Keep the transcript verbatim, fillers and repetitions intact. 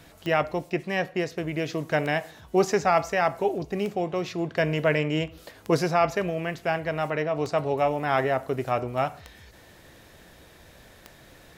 कि आपको कितने एफ पी एस पे वीडियो शूट करना है, उस हिसाब से आपको उतनी फ़ोटो शूट करनी पड़ेंगी, उस हिसाब से मूवमेंट्स प्लान करना पड़ेगा। वो सब होगा, वो मैं आगे आपको दिखा दूंगा।